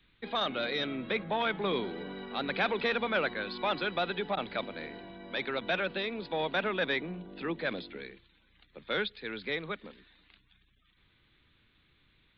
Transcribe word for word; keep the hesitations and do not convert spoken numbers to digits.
Fonda in Big Boy Blue on the Cavalcade of America, sponsored by the DuPont Company, maker of better things for better living through chemistry. But first, here is Gayne Whitman.